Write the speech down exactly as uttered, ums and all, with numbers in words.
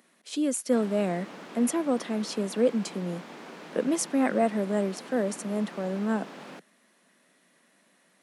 She is still there, and several times she has written to me, but Miss Brant read her letters first and then tore them up.